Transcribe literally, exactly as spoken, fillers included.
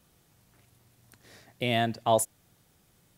And I'll